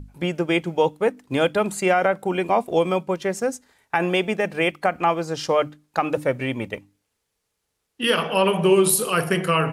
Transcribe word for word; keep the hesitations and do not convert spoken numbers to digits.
be the way to work with. Near-term C R R cooling off, O M O purchases, and maybe that rate cut now is assured come the February meeting. Yeah, all of those I think are